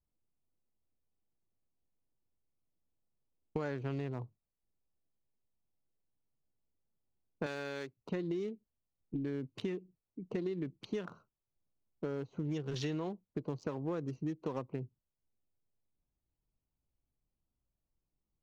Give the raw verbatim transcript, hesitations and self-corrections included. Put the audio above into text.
Ouais, j'en ai là. Euh, quel est le pire, quel est le pire euh, souvenir gênant que ton cerveau a décidé de te rappeler?